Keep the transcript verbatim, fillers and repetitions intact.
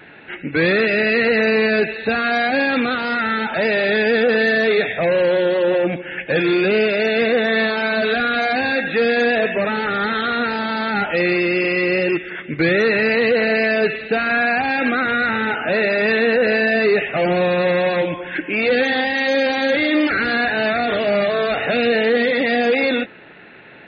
بالسماء يحوم الليل جبرائيل بالسماء يحوم يمع روحي